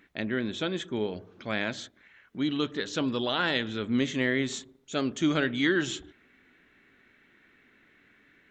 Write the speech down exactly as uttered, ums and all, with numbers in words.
And during the Sunday school class, we looked at some of the lives of missionaries some two hundred years